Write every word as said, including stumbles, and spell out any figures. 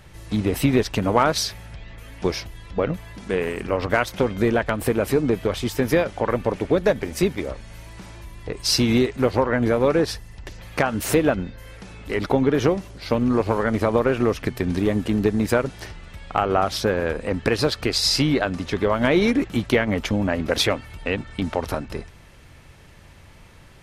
y decides que no vas, pues bueno, eh, los gastos de la cancelación de tu asistencia corren por tu cuenta en principio. Eh, si los organizadores cancelan el Congreso, son los organizadores los que tendrían que indemnizar a las eh, empresas que sí han dicho que van a ir y que han hecho una inversión eh, importante.